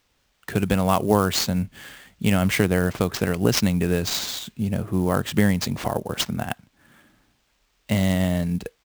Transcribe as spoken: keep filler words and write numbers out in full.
could have been a lot worse. And, you know, I'm sure there are folks that are listening to this, you know, who are experiencing far worse than that. And